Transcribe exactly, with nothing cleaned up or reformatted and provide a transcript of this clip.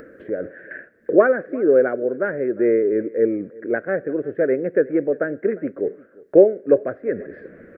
social. ¿Cuál ha sido el abordaje de el, el, la Caja de Seguro Social en este tiempo tan crítico con los pacientes?